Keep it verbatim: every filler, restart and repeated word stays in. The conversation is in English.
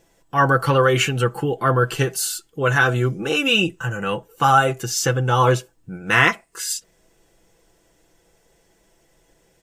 armor colorations or cool armor kits, what have you, maybe, I don't know, five to seven dollars max.